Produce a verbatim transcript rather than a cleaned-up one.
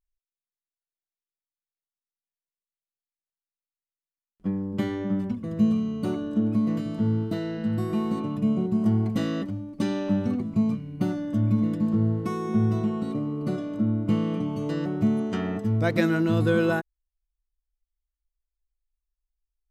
Back in another life.